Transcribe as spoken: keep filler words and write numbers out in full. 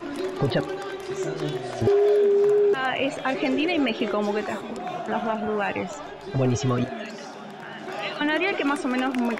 Escucha. Ah, es Argentina y México, como que te los dos lugares. Buenísimo. Con Ariel, que más o menos me